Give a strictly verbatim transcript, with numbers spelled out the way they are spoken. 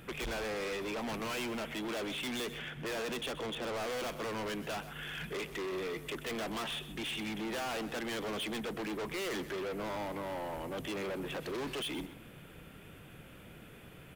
que la de, digamos, no hay una figura visible de la derecha conservadora pro noventa este, que tenga más visibilidad en términos de conocimiento público que él, pero no, no, no tiene grandes atributos y